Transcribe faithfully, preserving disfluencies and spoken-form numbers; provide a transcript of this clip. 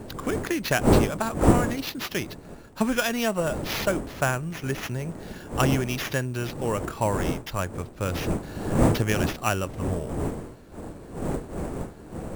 quickly chat to you about Coronation Street. Have we got any other soap fans listening? Are you an EastEnders or a Corrie type of person? To be honest, I love them all.